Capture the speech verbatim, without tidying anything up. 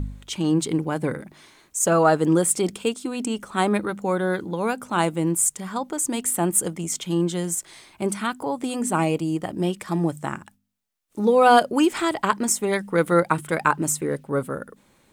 change in weather. So I've enlisted K Q E D climate reporter Laura Klivans to help us make sense of these changes and tackle the anxiety that may come with that. Laura, we've had atmospheric river after atmospheric river.